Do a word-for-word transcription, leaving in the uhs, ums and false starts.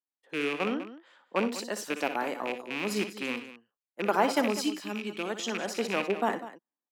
hören und es wird dabei auch um Musik gehen. Im Bereich der Musik haben die Deutschen im östlichen Europa